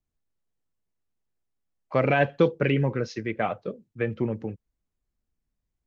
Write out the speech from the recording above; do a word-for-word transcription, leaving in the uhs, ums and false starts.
Corretto, primo classificato, ventuno punti.